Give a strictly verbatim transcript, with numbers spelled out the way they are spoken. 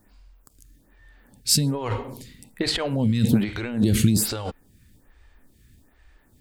Senhor, este é um momento de grande aflição.